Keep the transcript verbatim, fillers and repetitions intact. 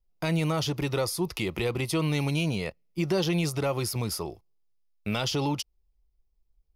а не наши предрассудки, приобретенные мнения и даже не здравый смысл. Наши лучшие